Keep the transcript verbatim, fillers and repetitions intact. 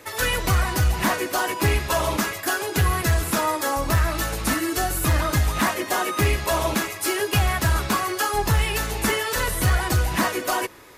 Everyone, happy party people, come join us all around to the sound. Happy party people, together on the way to the sun. Happy party.